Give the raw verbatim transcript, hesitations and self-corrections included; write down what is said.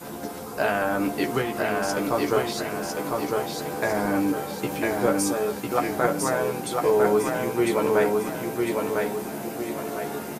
Um, it really brings um, a contrast, a contrast. Um, if you've got um, a black background, or you really want to make, you really want to make.